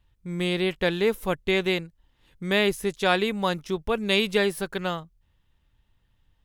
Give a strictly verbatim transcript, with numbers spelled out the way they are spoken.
मेरे टल्ले फट्टे दे न। में इस चाल्ली मंच उप्पर नेईं जाई सकनां।